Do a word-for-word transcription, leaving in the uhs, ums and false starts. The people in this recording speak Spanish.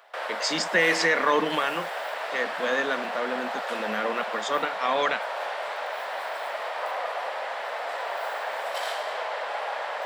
Existe ese error humano que puede lamentablemente condenar a una persona. Ahora,